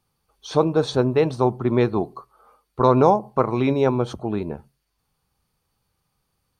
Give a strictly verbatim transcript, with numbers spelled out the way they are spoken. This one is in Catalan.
Són descendents del primer duc, però no per línia masculina.